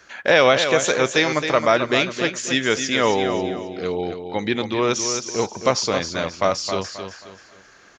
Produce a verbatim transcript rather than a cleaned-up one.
É, eu acho que essa, eu tenho um trabalho bem flexível, assim, eu, eu combino duas ocupações, né? Eu faço